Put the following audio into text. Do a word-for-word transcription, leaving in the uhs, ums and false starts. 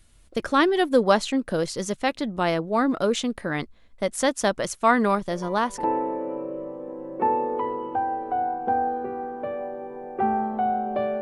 The climate of the western coast is affected by a warm ocean current that sets up as far north as Alaska.